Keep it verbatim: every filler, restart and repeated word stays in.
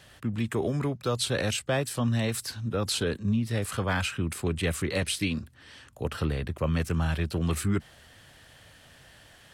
Publieke omroep dat ze er spijt van heeft dat ze niet heeft gewaarschuwd voor Jeffrey Epstein. Kort geleden kwam Mette Marit onder vuur.